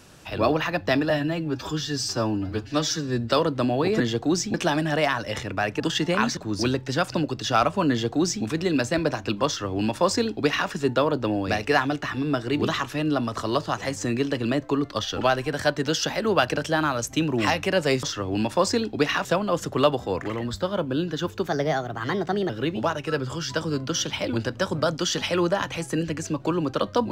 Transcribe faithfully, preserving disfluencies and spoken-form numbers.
حلو. واول حاجه بتعملها هناك بتخش الساونا، بتنشط الدوره الدمويه، في الجاكوزي تطلع منها رايقه على الاخر، بعد كده تخش تاني على الجاكوزي. واللي اكتشفته ما كنتش اعرفه ان الجاكوزي مفيد للمسام بتاعه البشره والمفاصل وبيحفز الدوره الدمويه. بعد كده عملت حمام مغربي، وده حرفيا لما تخلصه هتحس ان جلدك الميت كله اتقشر. وبعد كده خدت دش حلو، وبعد كده طلعنا على ستيم روم، حاجه كده زي البشره والمفاصل وبيحفز ساونا بس كلها بخار. ولو مستغرب من اللي انت شفته فاللي جاي اغرب، عملنا طمي مغربي، وبعد كده بتخش تاخد الدش الحلو. وانت بتاخد بقى الدش الحلو ده هتحس ان انت جسمك كله مترطب